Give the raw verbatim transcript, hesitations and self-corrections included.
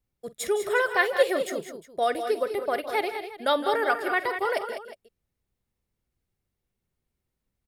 ଉଚ୍ଛୃଙ୍ଖଳ କାହିଁକି ହେଉଛୁ? ପଢ଼ିକି ଗୋଟେ ପରୀକ୍ଷାରେ ନମ୍ବର ରଖିବାଟା କ'ଣ